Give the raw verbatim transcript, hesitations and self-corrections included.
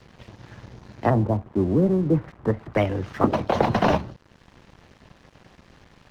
and that you will lift the spell from it.